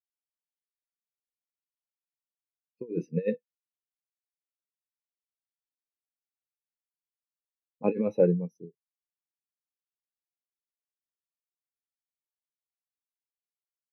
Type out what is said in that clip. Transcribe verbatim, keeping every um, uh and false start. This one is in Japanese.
そうですね。ありますあります。